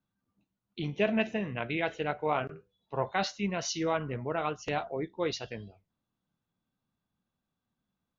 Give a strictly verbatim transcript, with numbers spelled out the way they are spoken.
Interneten nabigatzerakoan, prokrastinazioan denbora galtzea ohikoa izaten da.